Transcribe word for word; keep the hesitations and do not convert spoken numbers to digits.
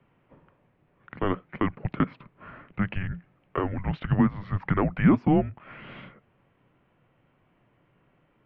Kleiner, kleiner Protest dagegen. Ähm, und lustigerweise ist es jetzt genau der Song,